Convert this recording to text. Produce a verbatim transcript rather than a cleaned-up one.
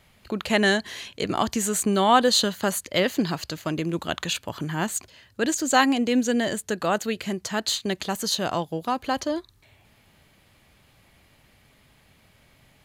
gut kenne, eben auch dieses nordische, fast elfenhafte, von dem du gerade gesprochen hast. Würdest du sagen, in dem Sinne ist The Gods We Can't Touch eine klassische Aurora-Platte?